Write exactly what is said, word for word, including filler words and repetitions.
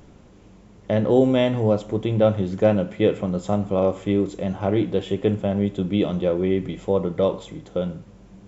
an old man who was putting down his gun appeared from the sunflower fields and hurried the shaken family to be on their way before the dogs return